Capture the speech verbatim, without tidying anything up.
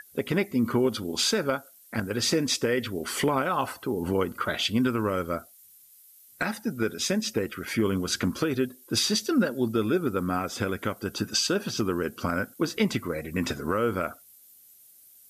the connecting cords will sever and the descent stage will fly off to avoid crashing into the rover. After the descent stage refueling was completed, the system that will deliver the Mars helicopter to the surface of the red planet was integrated into the rover.